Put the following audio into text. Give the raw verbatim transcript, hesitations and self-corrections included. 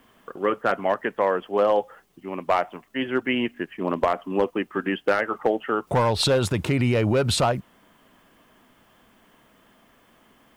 roadside markets are as well. If you want to buy some freezer beef, if you want to buy some locally produced agriculture. Quarles says the K D A website